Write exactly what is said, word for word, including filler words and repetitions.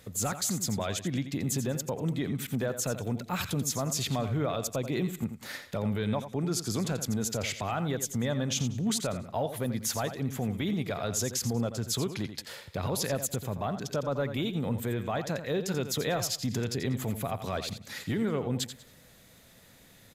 In Sachsen zum Beispiel liegt die Inzidenz bei Ungeimpften derzeit rund achtundzwanzig Mal höher als bei Geimpften. Darum will noch Bundesgesundheitsminister Spahn jetzt mehr Menschen boostern, auch wenn die Zweitimpfung weniger als sechs Monate zurückliegt. Der Hausärzteverband ist aber dagegen und will weiter Ältere zuerst die dritte Impfung verabreichen. Jüngere und